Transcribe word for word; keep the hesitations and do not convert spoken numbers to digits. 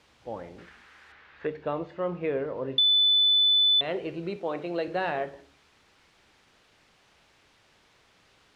point. So it comes from here, or it, and it will be pointing like that.